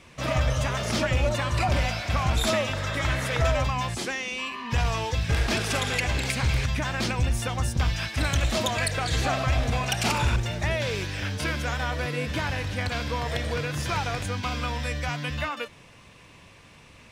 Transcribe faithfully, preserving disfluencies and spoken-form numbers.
Strange, I'm dead, call shame. Can I say that I'm all sane? No. They told me at the top, kinda lonely, so I stopped trying to call it. Thought somebody wanna talk. Hey, turns out I already got a category with a slot out to my lonely got the gun.